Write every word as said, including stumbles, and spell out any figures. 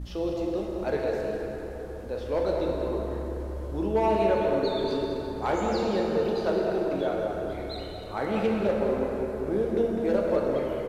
சோசித்தும் அருகசி. இந்த ஸ்லோகத்தின் பொருள், உருவாகிற பொருளுக்கு அழிவு என்பது தவிர்க்க முடியாது. அழிகின்ற பொருள் மீண்டும் பிறப்பதும்